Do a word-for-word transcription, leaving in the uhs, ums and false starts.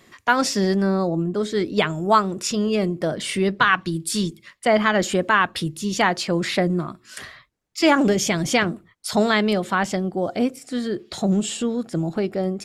当时呢，我们都是仰望青燕的学霸笔记，在他的学霸笔记下求生呢、啊。这样的想象从来没有发生过，诶，就是童书怎么会跟